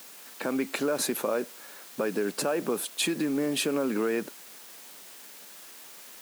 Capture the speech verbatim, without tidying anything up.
can be classified by their type of two-dimensional grid